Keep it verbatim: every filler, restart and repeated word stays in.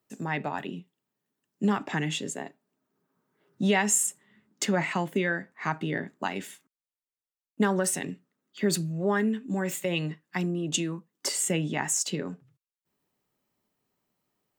my body, not punishes it. Yes, to a healthier, happier life. Now listen, here's one more thing I need you to say yes to.